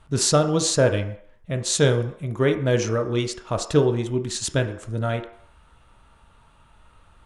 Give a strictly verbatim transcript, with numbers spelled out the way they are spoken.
The sun was setting, and soon, in great measure at least, hostilities would be suspended for the night.